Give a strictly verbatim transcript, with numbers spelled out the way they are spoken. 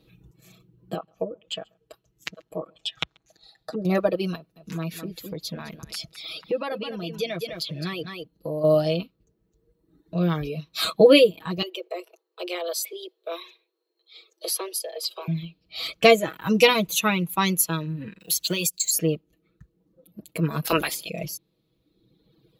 The pork chop. The pork chop. Come here, about to be my my food for tonight. You're about to be my dinner for tonight, boy. Where are you? Oh wait, I gotta get back. I gotta sleep. Uh, the sunset is falling. Guys, I'm gonna try and find some place to sleep. Come on, I'll come back to you guys.